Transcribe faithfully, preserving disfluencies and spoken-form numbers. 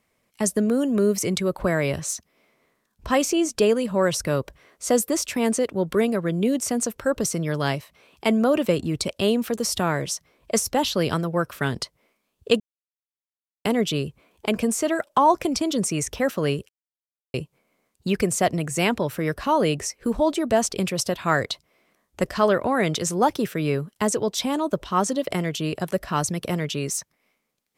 as the moon moves into Aquarius. Pisces' daily horoscope says this transit will bring a renewed sense of purpose in your life and motivate you to aim for the stars, especially on the work front. Ignore energy and consider all contingencies carefully. You can set an example for your colleagues who hold your best interest at heart. The color orange is lucky for you as it will channel the positive energy of the cosmic energies.